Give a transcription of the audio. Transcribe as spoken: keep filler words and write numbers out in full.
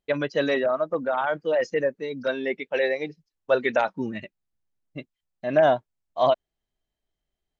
कि मैं चले जाओ ना तो गार्ड तो ऐसे रहते हैं, गन लेके खड़े रहेंगे जैसे बल के डाकू हैं। है ना।